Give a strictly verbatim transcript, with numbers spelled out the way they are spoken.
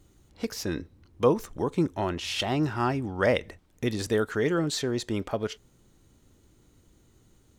Hickson, both working on Shanghai Red. It is their creator-owned series being published